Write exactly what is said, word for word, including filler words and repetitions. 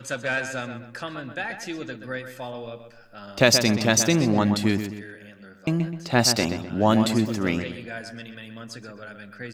What's up, guys? I'm coming back to you with a great follow-up. Um, testing, testing, testing, one, two, three. Testing, one, two, three. You guys many, many months ago, but I've been crazy